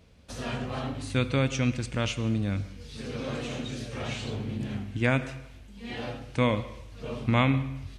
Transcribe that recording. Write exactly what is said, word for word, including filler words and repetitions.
Все то, о чем ты спрашивал меня. Яд, то, мам,